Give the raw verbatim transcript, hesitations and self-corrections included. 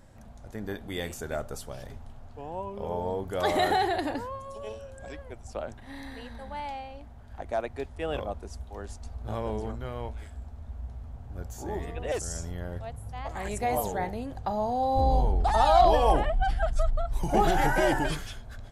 I think that we exit out this way. Oh, oh God. I think that's fine. Lead the way. I got a good feeling oh. about this forest. Oh no. Let's see. Ooh, look at this. Here. What's that? Are you guys Whoa. running? Oh. Oh. oh.